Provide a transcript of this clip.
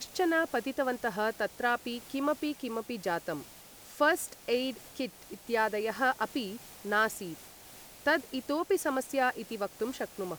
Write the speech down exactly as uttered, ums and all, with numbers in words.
कश्चन पतितवन्तः तत्रापि किमपि किमपि जातम् फस्ट् एय्ड् किट् इत्यादयः अपि नासीत् तद् इतोपि समस्या इति वक्तुं शक्नुमः